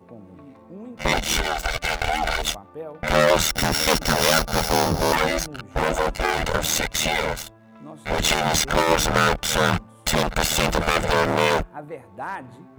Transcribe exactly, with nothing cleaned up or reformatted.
como um encontro de papel, nós temos a verdade